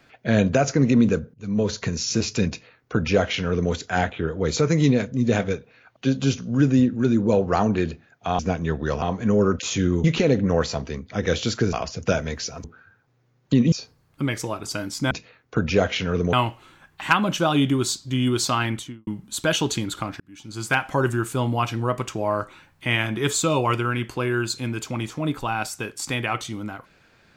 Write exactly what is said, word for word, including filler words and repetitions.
And that's going to give me the, the most consistent projection or the most accurate way. So I think you need to have it just really, really well-rounded. Um, it's not in your wheelhouse in order to, you can't ignore something, I guess, just because, if that makes sense. You need, that makes a lot of sense. Now, projection or the more. Now, how much value do, do you assign to special teams contributions? Is that part of your film watching repertoire? And if so, are there any players in the twenty twenty class that stand out to you in that?